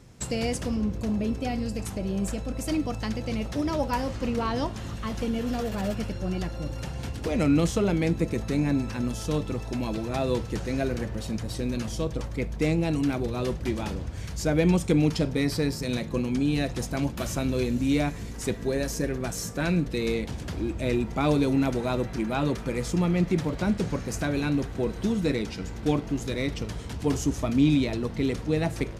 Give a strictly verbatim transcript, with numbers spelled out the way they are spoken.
Ustedes con, con veinte años de experiencia, ¿por qué es tan importante tener un abogado privado al tener un abogado que te pone la corte? Bueno, no solamente que tengan a nosotros como abogado, que tengan la representación de nosotros, que tengan un abogado privado. Sabemos que muchas veces en la economía que estamos pasando hoy en día se puede hacer bastante el pago de un abogado privado, pero es sumamente importante porque está velando por tus derechos, por tus derechos, por su familia, lo que le pueda afectar